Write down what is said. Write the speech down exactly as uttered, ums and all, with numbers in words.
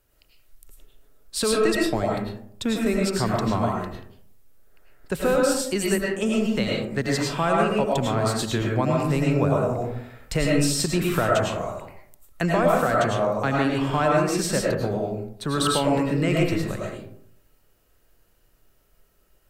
So at this point, two things come to mind. The first is that anything that is highly optimized to do one thing well tends to be fragile. And by fragile, I mean highly susceptible to respond negatively.